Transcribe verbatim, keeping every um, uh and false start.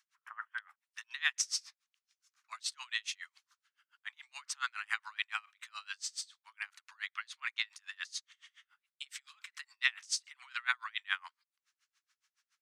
The nests are still an issue. I need more time than I have right now because we're going to have to break, but I just want to get into this. If you look at the nests and where they're at right now,